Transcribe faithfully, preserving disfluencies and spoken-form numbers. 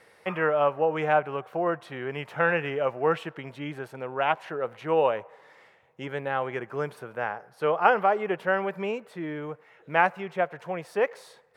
Reminder of what we have to look forward to, an eternity of worshiping Jesus and the rapture of joy. Even now we get a glimpse of that. So I invite you to turn with me to Matthew chapter twenty-six.